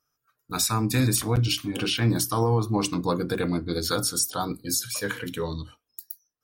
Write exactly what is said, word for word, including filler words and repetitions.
На самом деле сегодняшнее решение стало возможным благодаря мобилизации стран из всех регионов.